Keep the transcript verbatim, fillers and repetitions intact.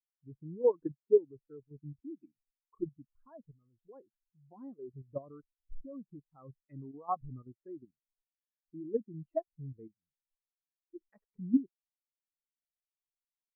The señor could fill the surf with entreaty, could deprive him of his wife, violate his daughter, pillage his house, and rob him of his savings. Religion checked the invasion. It excommunicated.